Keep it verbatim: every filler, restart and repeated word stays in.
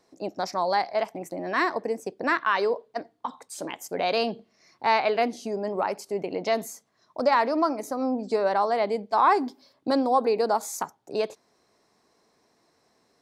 internasjonale retningslinjene og prinsippene er jo en aktsomhetsvurdering, eller en human rights due diligence. Og det er det jo mange som gjør allerede i dag, men nå blir det jo da satt i et